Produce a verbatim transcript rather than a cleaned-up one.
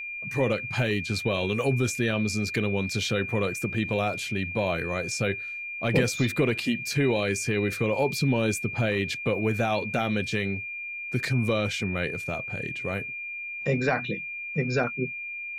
product page as well. And obviously Amazon's going to want to show products that people actually buy, right? So I guess we've got to keep two eyes here. We've got to optimize the page, but without damaging the conversion rate of that page, right? Exactly. Exactly.